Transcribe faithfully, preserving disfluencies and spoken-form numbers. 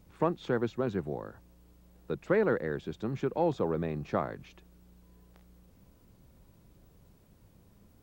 front service reservoir. The trailer air system should also remain charged.